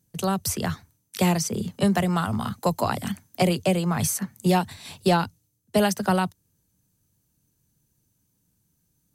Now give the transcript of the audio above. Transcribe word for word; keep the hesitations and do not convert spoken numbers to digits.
että lapsia kärsii ympäri maailmaa koko ajan eri, eri maissa. Ja, ja Pelastakaa lapsia